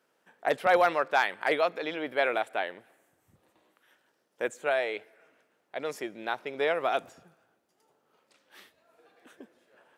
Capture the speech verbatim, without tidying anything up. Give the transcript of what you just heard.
I'll try one more time. I got a little bit better last time. Let's try. I don't see nothing there, but